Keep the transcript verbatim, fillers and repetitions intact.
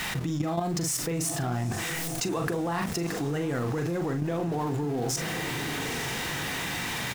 beyond space-time, to a galactic layer where there were no more rules.